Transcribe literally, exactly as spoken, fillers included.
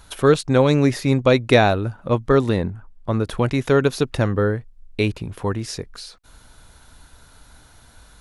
first knowingly seen by Gall of Berlin on the twenty-third of September, eighteen forty-six.